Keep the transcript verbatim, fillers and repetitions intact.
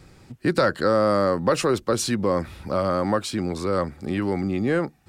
Итак, большое спасибо Максиму за его мнение.